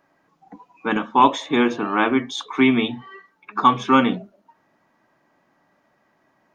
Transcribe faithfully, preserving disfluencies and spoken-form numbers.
When a fox hears a rabbit screaming, it comes running.